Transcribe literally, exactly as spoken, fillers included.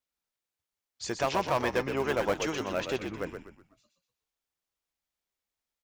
Cet argent permet d'améliorer la voiture et d'en acheter de nouvelles.